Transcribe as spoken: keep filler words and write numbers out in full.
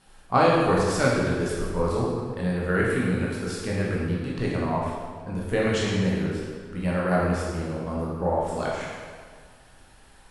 I, of course, assented to this proposal, and in a very few minutes the skin had been neatly taken off, and the famishing natives began a ravenous meal on the raw flesh.